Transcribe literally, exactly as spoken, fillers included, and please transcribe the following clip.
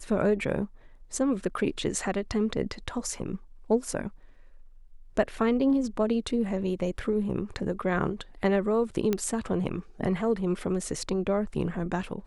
For Ojo, some of the creatures had attempted to toss him also, but finding his body too heavy, they threw him to the ground, and a row of the imps sat on him and held him from assisting Dorothy in her battle.